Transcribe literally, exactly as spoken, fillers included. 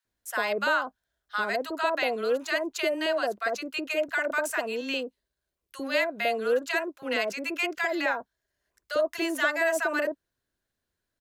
सायबा, हांवें तुका बेंगळूरच्यान चेन्नय वचपाची तिकेट काडपाक सांगिल्ली. तुवें बेंगळूरच्यान पुण्याची तिकेट काडल्या. तकली जाग्यार आसा मरे.